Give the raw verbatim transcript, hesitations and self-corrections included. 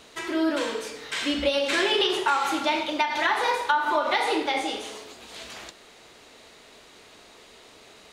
Through roots, we break to release oxygen in the process of photosynthesis.